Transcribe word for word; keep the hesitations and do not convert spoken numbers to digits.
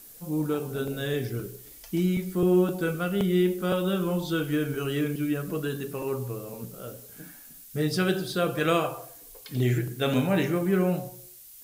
couleur de neige. Il faut te marier par devant ce vieux mûrier. Je ne me souviens pas des, des paroles. Mais ça va être tout ça. Puis alors, les, dans le moment, les joueurs au violon.